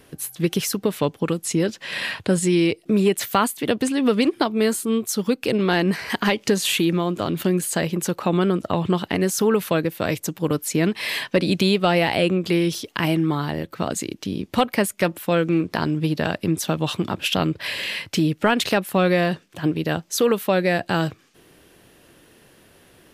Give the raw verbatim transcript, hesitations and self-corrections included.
jetzt wirklich super vorproduziert, dass ich mich jetzt fast wieder ein bisschen überwinden habe müssen, zurück in mein altes Schema unter Anführungszeichen zu kommen und auch noch eine Solo-Folge für euch zu produzieren. Weil die Idee war ja eigentlich einmal quasi die Podcast-Club-Folgen, dann wieder im Zwei-Wochen-Abstand die Brunch-Club-Folge, dann wieder Solo-Folge, äh,